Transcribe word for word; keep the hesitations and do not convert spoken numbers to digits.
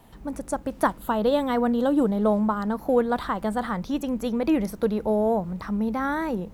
มันจะจะไปจัดไฟได้ยังไงวันนี้เราอยู่ในโรงพยาบาลนะคุณเราถ่ายกันสถานที่จริงๆไม่ได้อยู่ในสตูดิโอมันทำไม่ได้